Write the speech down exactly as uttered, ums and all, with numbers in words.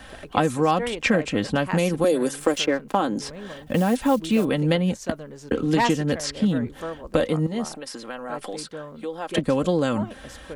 I've robbed churches, and I've made way with fresh air funds, and I've helped you in many legitimate schemes. But in this, Missus Van Raffles, you'll have to go it alone.